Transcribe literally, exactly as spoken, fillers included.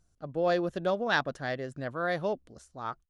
A boy with a noble appetite is never a hopeless lock.